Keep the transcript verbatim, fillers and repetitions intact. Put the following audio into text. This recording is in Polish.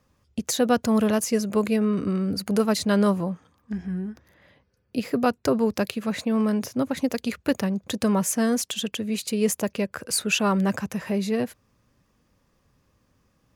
I trzeba tą relację z Bogiem zbudować na nowo. Mhm. I chyba to był taki właśnie moment, no właśnie takich pytań. Czy to ma sens? Czy rzeczywiście jest tak, jak słyszałam na katechezie?